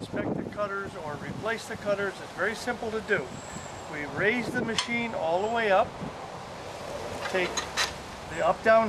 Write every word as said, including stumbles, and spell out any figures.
Inspect the cutters or replace the cutters. It's very simple to do. We raise the machine all the way up, take the up-down